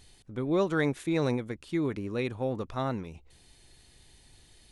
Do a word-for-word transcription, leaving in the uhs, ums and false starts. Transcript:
The bewildering feeling of vacuity laid hold upon me.